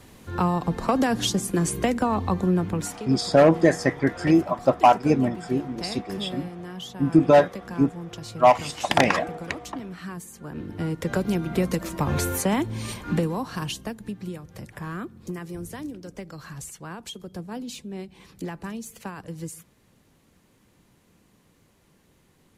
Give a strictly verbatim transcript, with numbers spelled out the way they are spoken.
O obchodach szesnastego ogólnopolskiego. He served as secretary of the parliamentary investigation into the Rock's affair. Tegorocznym hasłem Tygodnia Bibliotek w Polsce było hashtag biblioteka. W nawiązaniu do tego hasła przygotowaliśmy dla Państwa występ